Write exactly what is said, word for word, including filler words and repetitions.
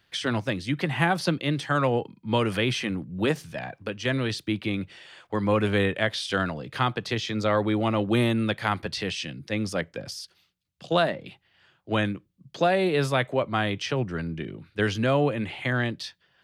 external things. You can have some internal motivation with that, but generally speaking, we're motivated externally. Competitions are, we want to win the competition, things like this. Play. When play is like what my children do. There's no inherent